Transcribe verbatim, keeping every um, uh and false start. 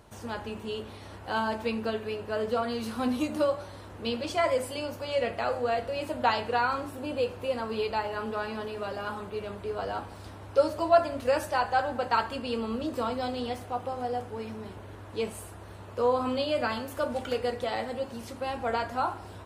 सुनाती थी twinkle twinkle, Johnny Johnny, तो मे बी शायद इसलिए उसको ये रटा हुआ है। तो ये सब डायग्राम्स भी देखते हैं ना, वो ये डायग्राम जॉनी जॉनी वाला, हम्टी डम्टी वाला, तो उसको बहुत इंटरेस्ट आता है और वो बताती भी है mummy Johnny Johnny yes papa वाला पोएम है, यस। तो हमने ये राइम्स का बुक लेकर के आया था जो तीस रुपए में पड़ा था,